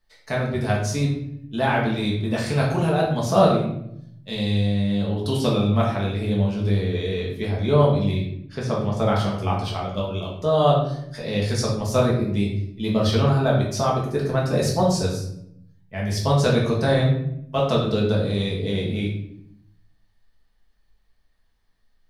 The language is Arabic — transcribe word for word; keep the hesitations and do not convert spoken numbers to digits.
كانت بدها تسيب لاعب اللي بيدخلها كل هالقد مصاري آه، وتوصل للمرحلة اللي هي موجودة فيها اليوم، اللي خسرت مصاري عشان ما طلعتش على دوري الأبطال، خ- آه، خسرت مصاري اللي اللي برشلونة هلا بتصعب كتير كمان تلاقي سبونسرز. يعني سبونسر ريكوتين بطل بده يد- آه، آه،